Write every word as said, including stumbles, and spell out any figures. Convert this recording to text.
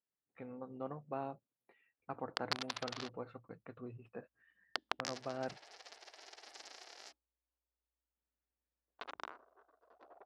que no, no nos va a aportar mucho al grupo, eso que, que tú dijiste. No nos va a dar.